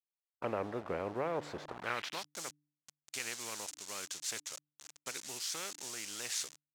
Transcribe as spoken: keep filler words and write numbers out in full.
an underground rail system. Now, it's not going to get everyone off the roads, et cetera, but it will certainly lessen